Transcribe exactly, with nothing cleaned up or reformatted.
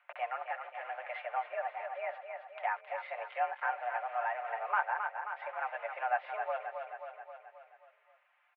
και ενώ κατοικιούν εδώ και σχεδόν δύο δεκαετίες και αυξήσεις ενοικιών άνω των εκατό δολαρίων την εβδομάδα, σύμφωνα με τον διευθύνοντα σύμβουλο